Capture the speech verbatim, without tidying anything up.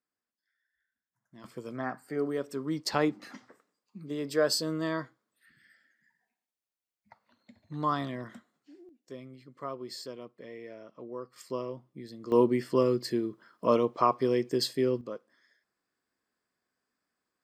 Now for the map field, we have to retype the address in there. Minor thing, you could probably set up a, uh, a workflow using Globiflow to auto-populate this field, but